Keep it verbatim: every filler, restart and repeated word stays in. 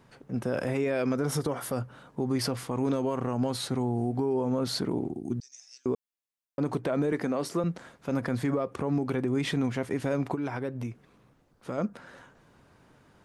انت هي مدرسة تحفة، وبيسفرونا برا مصر وجوه مصر والدنيا حلوة. انا كنت امريكان اصلا، فانا كان في بقى بروم وجراديويشن ومش عارف ايه، فاهم كل الحاجات دي، فاهم.